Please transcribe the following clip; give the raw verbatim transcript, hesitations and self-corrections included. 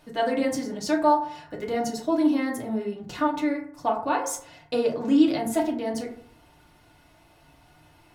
with other dancers in a circle, with the dancers holding hands and moving counterclockwise. A lead and second dancer